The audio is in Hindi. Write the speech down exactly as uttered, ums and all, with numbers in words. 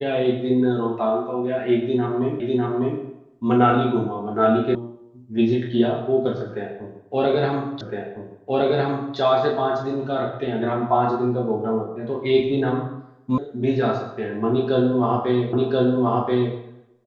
क्या एक दिन रोहतांग का हो गया, एक दिन हमने एक दिन हमने मनाली घूमा, मनाली के विजिट किया, वो कर सकते हैं। और अगर हम करते हैं और अगर हम चार से पाँच दिन का रखते हैं, अगर हम पाँच दिन का प्रोग्राम रखते हैं तो एक दिन हम भी जा सकते हैं मणिकर्ण, वहाँ पे मणिकर्ण वहाँ पे